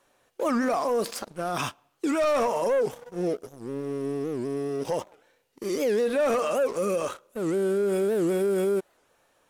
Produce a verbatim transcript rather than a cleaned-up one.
올라오사다 이러 이러